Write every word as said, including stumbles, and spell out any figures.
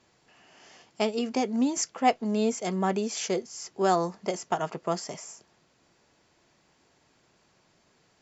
and if that means cracked knees and muddy shirts well that's part of the process